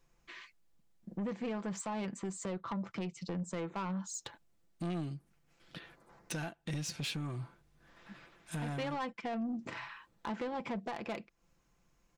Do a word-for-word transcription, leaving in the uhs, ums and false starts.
the field of science is so complicated and so vast. Mm. That is for sure. Um, I feel like um, I feel like I'd better get